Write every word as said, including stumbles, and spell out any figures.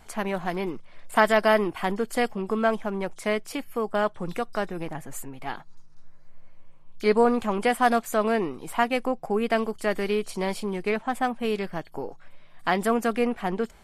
참여하는 사자 간 반도체 공급망 협력체 칩사가 본격 가동에 나섰습니다. 일본 경제산업성은 사 개국 고위 당국자들이 지난 십육 일 화상회의를 갖고 안정적인 반도체